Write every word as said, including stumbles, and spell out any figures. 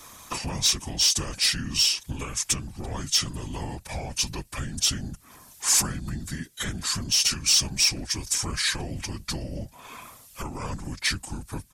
Classical statues left and right in the lower part of the painting, framing the entrance to some sort of threshold or door, around which a group of